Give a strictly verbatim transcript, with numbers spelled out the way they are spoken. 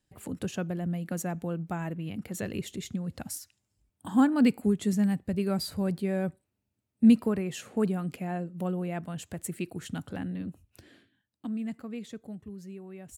legfontosabb eleme igazából bármilyen kezelést is nyújtasz. A harmadik kulcsüzenet pedig az, hogy mikor és hogyan kell valójában specifikusnak lennünk. Aminek a végső konklúziója